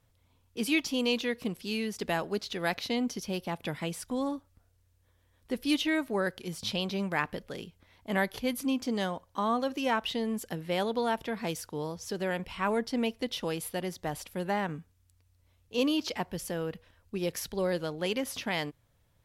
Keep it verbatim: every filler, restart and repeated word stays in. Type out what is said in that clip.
Is your teenager confused about which direction to take after high school? The future of work is changing rapidly, and our kids need to know all of the options available after high school so they're empowered to make the choice that is best for them. In each episode, we explore the latest trends